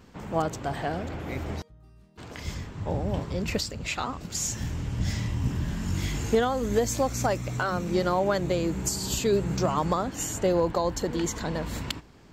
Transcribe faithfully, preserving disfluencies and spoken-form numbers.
What the hell? Oh, interesting shops. You know, this looks like, um, you know, when they shoot dramas, they will go to these kind of